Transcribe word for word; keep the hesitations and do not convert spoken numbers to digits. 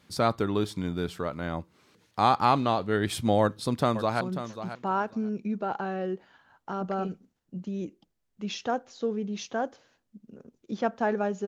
that's out there listening to this right now. I, I'm not very smart. Sometimes I have. Sometimes I have. Parken überall, aber okay. die die Stadt, so wie die Stadt, ich habe teilweise